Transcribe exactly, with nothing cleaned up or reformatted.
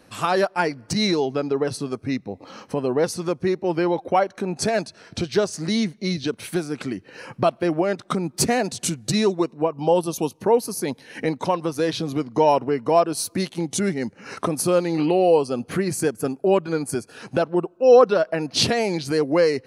higher ideal than the rest of the people. For the rest of the people, they were quite content to just leave Egypt physically, but they weren't content to deal with what Moses was processing in conversations with God, where God is speaking to him concerning laws and precepts and ordinances that would order and change their way